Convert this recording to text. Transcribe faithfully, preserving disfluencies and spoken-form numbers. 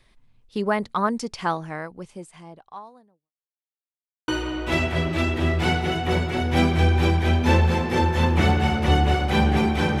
He went on to tell her, with his head all in a